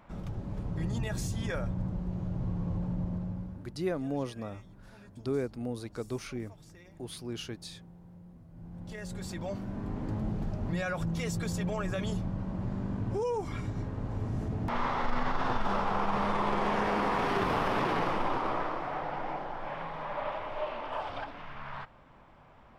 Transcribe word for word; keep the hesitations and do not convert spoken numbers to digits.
une inertie. Где можно дуэт «Музыка души» услышать? Qu'est-ce que c'est bon? Mais alors qu'est-ce que c'est bon, les amis? Ouh!